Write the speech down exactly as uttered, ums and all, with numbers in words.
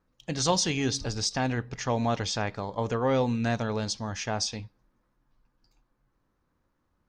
It is also used as the standard patrol motorcycle of the Royal Netherlands Marechaussee.